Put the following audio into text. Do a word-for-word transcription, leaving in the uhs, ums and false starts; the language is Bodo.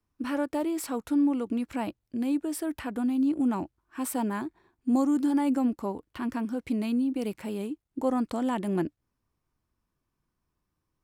भारतारि सावथुन मुलुगनिफ्राय नै बोसोर थाद'नायनि उनाव हासानआ मरुधनायगमखौ थांखांहोफिन्नायनि बेरेखायै गरन्थ लादोंमोन।